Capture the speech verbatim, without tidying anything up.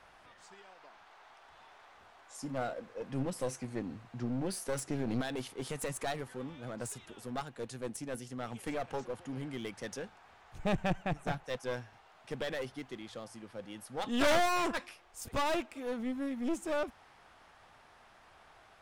Cena, du musst das gewinnen. Du musst das gewinnen. Ich meine, ich, ich hätte es jetzt geil gefunden, wenn man das so machen könnte, wenn Cena sich nach einem Fingerpoke auf Doom hingelegt hätte. Und gesagt hätte, Cabana, ich gebe dir die Chance, die du verdienst. What the fuck? Spike, wie, wie, wie hieß der?